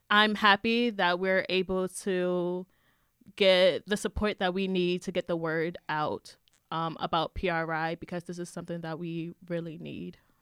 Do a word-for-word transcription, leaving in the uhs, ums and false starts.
I'm happy that we're able to get the support that we need to get the word out um, about P R I, because this is something that we really need.